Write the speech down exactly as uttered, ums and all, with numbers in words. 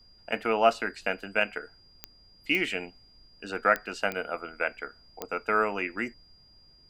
and to a lesser extent Inventor. Fusion is a direct descendant of Inventor, with a thoroughly re